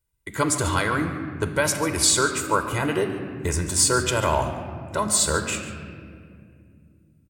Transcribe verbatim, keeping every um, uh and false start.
When it comes to hiring, the best way to search for a candidate isn't to search at all. Don't search.